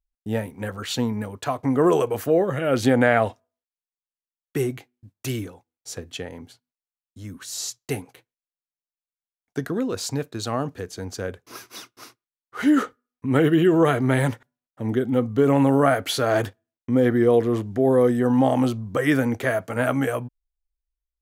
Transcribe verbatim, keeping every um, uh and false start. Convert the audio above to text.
You ain't never seen no talking gorilla before, has you now? Big deal, said James. You stink. The gorilla sniffed his armpits and said, Whew, maybe you're right, man. I'm getting a bit on the ripe side. Maybe I'll just borrow your mama's bathing cap and have me a